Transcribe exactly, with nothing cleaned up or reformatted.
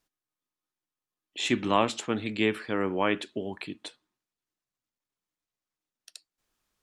She blushed when he gave her a white orchid.